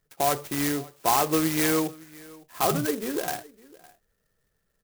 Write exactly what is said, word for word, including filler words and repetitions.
talk to you, bother you? How do they do that?